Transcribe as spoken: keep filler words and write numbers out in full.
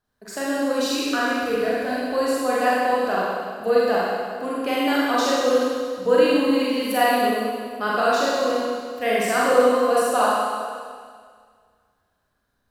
हांगसरल्यान वयशी आमी थंयल्यान थंय पयस पडल्यार पवता वयता पूण केन्ना अशें करून बरी मुवी रिलीज जाली न्हू म्हाका अशें करून फ्रेंड्सां बरोबर वचपाक